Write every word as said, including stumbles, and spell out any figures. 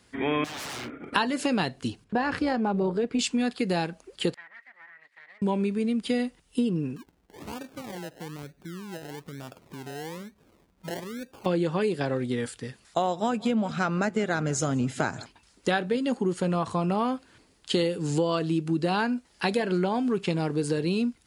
الف مدی. برخی از مواقع پیش میاد که در کتاب ما میبینیم که این حرف الف مدی یا الف مقصوره برای پایه هایی قرار گرفته. آقای محمد رمضانی فر. در بین حروف ناخوانا که والی بودن اگر لام رو کنار بذاریم